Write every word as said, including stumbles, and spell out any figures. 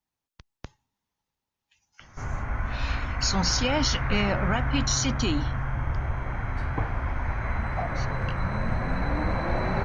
Son siège est Rapid City.